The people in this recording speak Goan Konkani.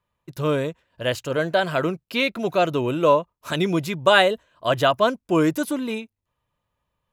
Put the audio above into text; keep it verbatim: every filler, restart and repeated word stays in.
थंय रॅस्टॉरंटांत हाडून केक मुखार दवरलो आनी म्हजी बायल अजापान पळयतच उरली.